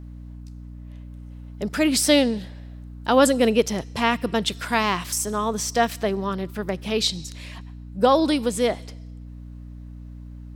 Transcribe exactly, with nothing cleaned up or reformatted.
And pretty soon, I wasn't going to get to pack a bunch of crafts and all the stuff they wanted for vacations. Goldie was it.